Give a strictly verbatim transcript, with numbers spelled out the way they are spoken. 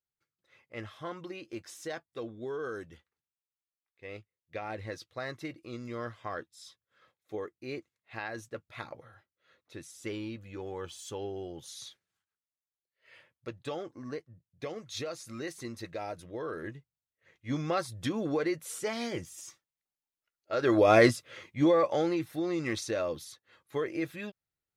and humbly accept the word, okay, God has planted in your hearts, for it has the power to save your souls. But don't li- don't just listen to God's word. You must do what it says. Otherwise, you are only fooling yourselves. For if you